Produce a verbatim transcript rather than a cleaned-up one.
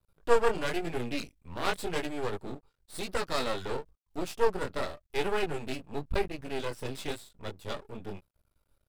October నడిమి నుండి మార్చి నడిమి వరకు శీతాకాలాల్లో ఉష్ణోగ్రత ఇరవై నుండి ముప్పై డిగ్రీల సెల్సియస్ మధ్య ఉంటుంది.